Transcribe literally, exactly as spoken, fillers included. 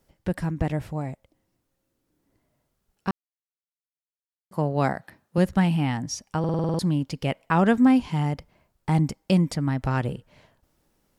become better for it. Work with my hands allows me to get out of my head and into my body.